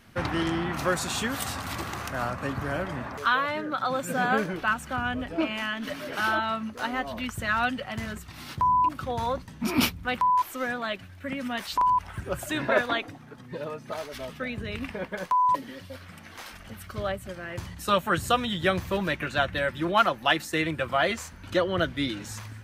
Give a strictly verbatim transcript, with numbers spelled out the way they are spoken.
The Versus Shoot. Uh, thank you for having me. I'm Alyssa Bascon, and um, I had to do sound, and it was f***ing cold. My were like pretty much super like freezing. It's cool I survived. So for some of you young filmmakers out there, if you want a life-saving device, get one of these.